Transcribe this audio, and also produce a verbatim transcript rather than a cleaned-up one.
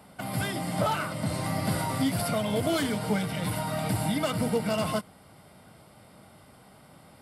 いくつかの思いを超えて今ここから